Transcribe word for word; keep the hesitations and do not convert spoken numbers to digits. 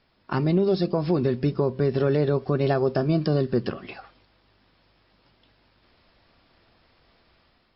A menudo se confunde el pico petrolero con el agotamiento del petróleo.